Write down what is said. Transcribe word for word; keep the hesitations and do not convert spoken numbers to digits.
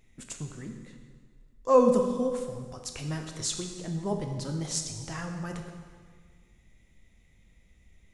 From Greek? Oh, the hawthorn buds came out this week, and robins are nesting down by the...